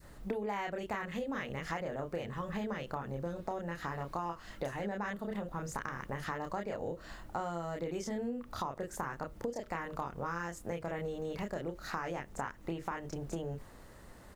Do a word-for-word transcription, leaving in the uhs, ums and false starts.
ดูแลบริการให้ใหม่นะคะเดี๋ยวเราเปลี่ยนห้องให้ใหม่ก่อนในเบื้องต้นนะคะแล้วก็เดี๋ยวให้แม่บ้านเข้าไปทำความสะอาดนะคะแล้วก็เดี๋ยวเอ่อเดี๋ยวดิฉันขอปรึกษากับผู้จัดการก่อนว่าในกรณีนี้ถ้าเกิดลูกค้าอยากจะรีฟันจริงๆ